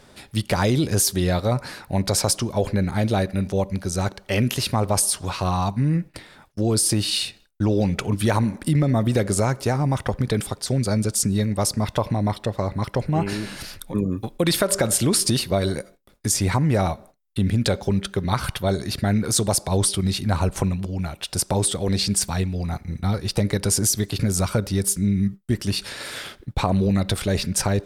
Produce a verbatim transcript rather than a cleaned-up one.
wie geil es wäre, und das hast du auch in den einleitenden Worten gesagt, endlich mal was zu haben, wo es sich lohnt. Und wir haben immer mal wieder gesagt, ja, mach doch mit den Fraktionseinsätzen irgendwas, mach doch mal, mach doch mal, mach doch mal. Mhm. Und, und ich fand es ganz lustig, weil sie haben ja im Hintergrund gemacht, weil ich meine, sowas baust du nicht innerhalb von einem Monat. Das baust du auch nicht in zwei Monaten. Ne? Ich denke, das ist wirklich eine Sache, die jetzt ein, wirklich ein paar Monate vielleicht in Zeit